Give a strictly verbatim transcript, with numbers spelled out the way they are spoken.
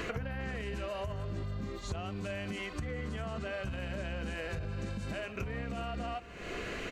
Ribeiro, San Benitiño del Ere, en riba da